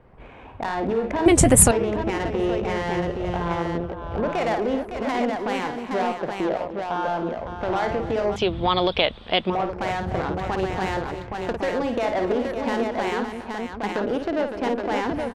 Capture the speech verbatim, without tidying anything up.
Uh, you would come into the soybean canopy and um, look at at least ten plants throughout the field. Um, for larger fields, you want to look at, at more plants, around twenty plants, but certainly get at least ten plants. And from each of those ten plants,